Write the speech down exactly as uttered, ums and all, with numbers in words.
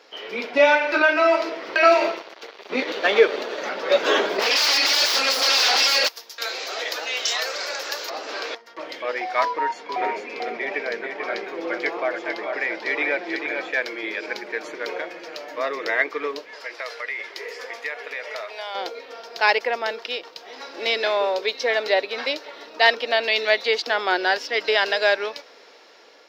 విద్యార్థులను ఈ corporate school నీట్గా నీట్గా బడ్జెట్ పాఠశాల ఇప్పుడే జేడీ గారు జేడీ గారి విషయాన్ని మీ అందరికీ తెలుసు కనుక వారు ర్యాంకులు వెంట పడి విద్యార్థుల యొక్క కార్యక్రమానికి నేను విచ్చేయడం జరిగింది. దానికి నన్ను ఇన్వైట్ చేసిన మా నర్సిరెడ్డి అన్నగారు